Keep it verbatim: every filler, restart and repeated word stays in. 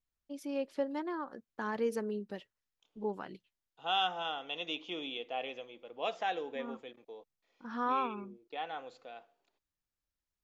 इसी एक फिल्म है ना, तारे जमीन पर, वो वाली। हाँ हाँ, मैंने देखी हुई है तारे ज़मीं पर, बहुत साल हो गए वो हाँ। फिल्म को। ये हाँ। क्या नाम उसका,